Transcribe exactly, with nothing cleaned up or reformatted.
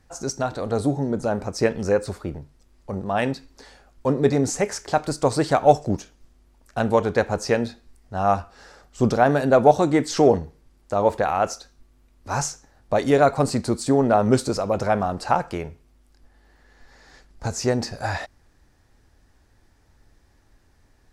Arzt ist nach der Untersuchung mit seinem Patienten sehr zufrieden und meint, und mit dem Sex klappt es doch sicher auch gut. Antwortet der Patient, na, so dreimal in der Woche geht's schon. Darauf der Arzt, was? Bei Ihrer Konstitution, da müsste es aber dreimal am Tag gehen. Patient, äh,